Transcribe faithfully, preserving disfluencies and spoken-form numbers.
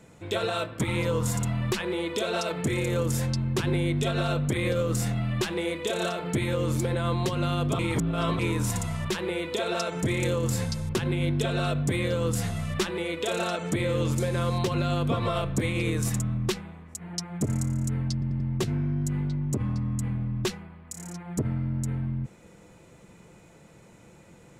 Dollar bills, I need dollar bills, I need dollar bills, I need dollar bills, man, I'm all about is. I need dollar bills, I need dollar bills, I need dollar bills, man, I'm all about my biz.